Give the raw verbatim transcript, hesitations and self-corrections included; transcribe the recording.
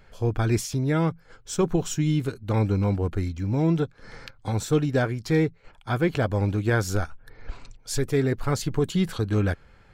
pro-palestiniens se poursuivent dans de nombreux pays du monde en solidarité avec la bande de Gaza. C'étaient les principaux titres de la